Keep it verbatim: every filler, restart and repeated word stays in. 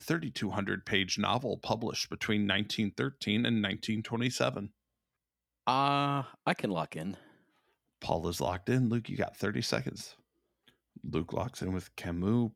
thirty-two hundred page novel published between nineteen thirteen and nineteen twenty-seven. Uh, I can lock in. Paul is locked in. Luke, you got thirty seconds. Luke locks in with Camus.